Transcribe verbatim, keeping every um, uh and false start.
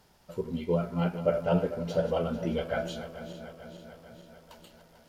Formigó armat per tal de conservar l'antiga capsa.